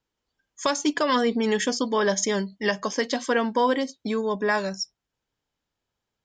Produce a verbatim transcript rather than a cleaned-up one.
Fue así como disminuyó su población, las cosechas fueron pobres y hubo plagas.